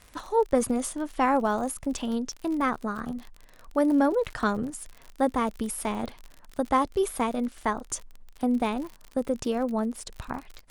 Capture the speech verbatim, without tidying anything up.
The whole business of a farewell is contained in that line. When the moment comes, let that be said, let that be said and felt, and then let the dear ones depart.